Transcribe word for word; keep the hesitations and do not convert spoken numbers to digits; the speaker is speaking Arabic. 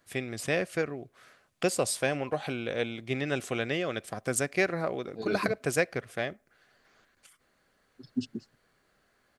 فين مسافر وقصص، فاهم، ونروح ال- الجنينة الفلانية وندفع تذاكرها وكل حاجة بتذاكر، فاهم.